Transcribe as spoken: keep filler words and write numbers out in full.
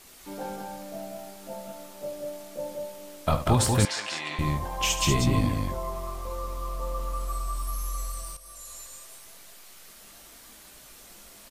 Апостольские чтения.